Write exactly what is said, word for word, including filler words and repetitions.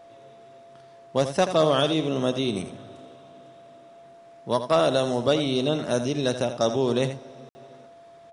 وثقه علي بن المديني وقال مبينا أدلة قبوله